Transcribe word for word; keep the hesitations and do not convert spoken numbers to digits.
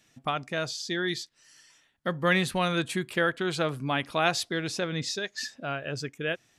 podcast series. Bernie is one of the true characters of my class, Spirit of seventy-six, uh, as a cadet.